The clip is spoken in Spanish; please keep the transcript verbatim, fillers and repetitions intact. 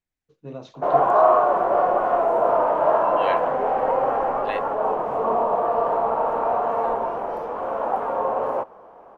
de las culturas.